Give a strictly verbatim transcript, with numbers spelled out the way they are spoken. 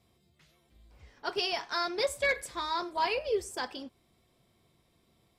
Okay, um, Mister Tom, why are you sucking?